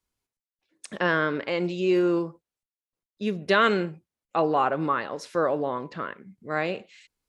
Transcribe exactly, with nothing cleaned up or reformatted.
um, and you, you've done a lot of miles for a long time, right?